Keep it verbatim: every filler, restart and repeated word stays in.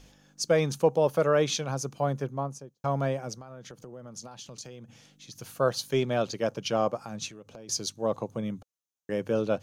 Spain's Football Federation has appointed Montse Tomé as manager of the women's national team. She's the first female to get the job, and she replaces World Cup winning Vilda,